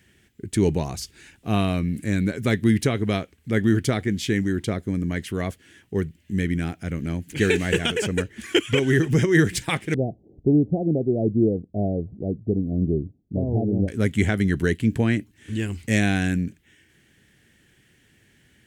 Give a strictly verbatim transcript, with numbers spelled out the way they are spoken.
to a boss. Um, and th- like we talk about, like we were talking, Shane, we were talking when the mics were off, or maybe not, I don't know. Gary might have it somewhere. But we were, but we were talking about, but we were talking about the idea of, of like getting angry, like, oh, having, right. like you having your breaking point. Yeah. And